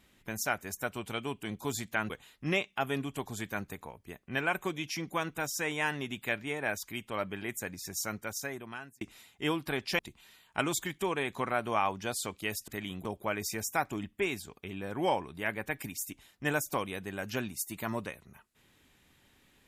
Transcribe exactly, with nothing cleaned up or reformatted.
Pensate, è stato tradotto in così tante, né ha venduto così tante copie. Nell'arco di cinquantasei anni di carriera ha scritto la bellezza di sessantasei romanzi e oltre cento. Allo scrittore Corrado Augias ho chiesto lingue quale sia stato il peso e il ruolo di Agatha Christie nella storia della giallistica moderna.